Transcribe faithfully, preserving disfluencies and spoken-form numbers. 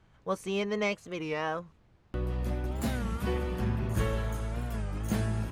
We'll see you in the next video.